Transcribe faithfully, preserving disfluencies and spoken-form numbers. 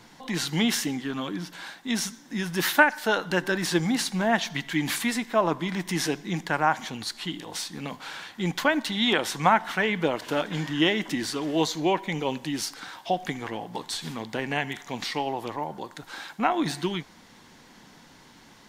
What is missing, you know, is, is, is the fact uh, that there is a mismatch between physical abilities and interaction skills, you know. In twenty years, Mark Reibert uh, in the eighties uh, was working on these hopping robots, you know, dynamic control of a robot. Now he's doing